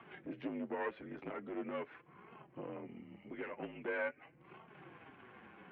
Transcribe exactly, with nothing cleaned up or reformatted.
This junior varsity is not good enough. Um, we got to own that.